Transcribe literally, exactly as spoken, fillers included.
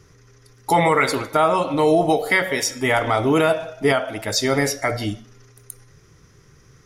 Como resultado, no hubo jefes de armadura de aplicaciones allí.